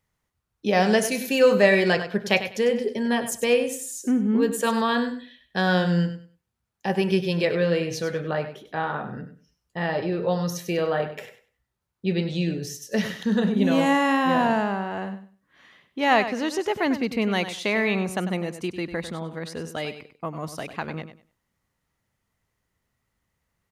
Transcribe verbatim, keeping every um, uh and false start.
Yeah, unless you feel very like protected in that space mm-hmm. with someone, um, I think it can get really sort of like um, uh, you almost feel like you've been used, you know? Yeah. Yeah, because there's a difference between like sharing something that's deeply personal versus like almost like having it